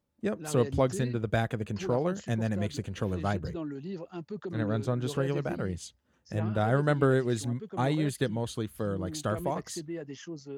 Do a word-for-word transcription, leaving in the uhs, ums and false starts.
Yep, so it plugs into the back of the controller, and then it makes the controller vibrate. And it runs on just regular batteries. And I remember it was, I used it mostly for like Star Fox.